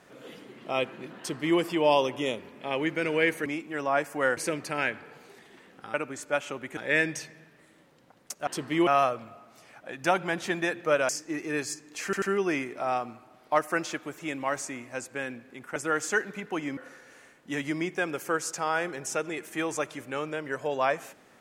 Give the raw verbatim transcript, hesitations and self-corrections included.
Uh, to be with you all again. Uh, we've been away for meet in your life where some time. Uh, incredibly special because and uh, to be um, Doug mentioned it, but uh, it, it is tr- truly um, our friendship with he and Marcy has been incredible. There are certain people you you know, you meet them the first time and suddenly it feels like you've known them your whole life.